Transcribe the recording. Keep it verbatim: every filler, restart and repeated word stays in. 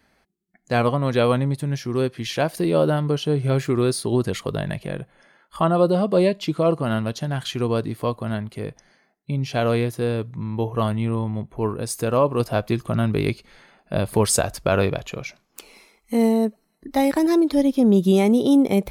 در واقع نوجوانی میتونه شروع پیشرفت یه آدم باشه یا شروع سقوطش، خدای نکرده. خانواده‌ها باید چیکار کنن و چه نقشی رو باید ایفا کنن که این شرایط بحرانی رو پر اضطراب رو تبدیل کنن به یک فرصت برای بچه‌هاشون؟ دقیقاً همینطوری که میگی، یعنی این